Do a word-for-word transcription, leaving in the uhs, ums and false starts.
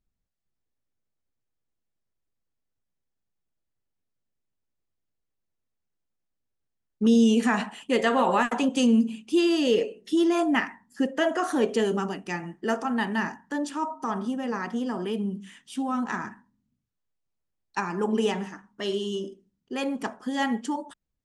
มีค่ะอยากจะบอกว่าจริงๆที่พี่เล่นน่ะคือเต้นก็เคยเจอมาเหมือนกันแล้วตอนนั้นน่ะเต้นชอบตอนที่เวลาที่เราเล่นช่วงอ่ะอ่าโรงเรียนค่ะไปเล่นกับเพื่อนช่วง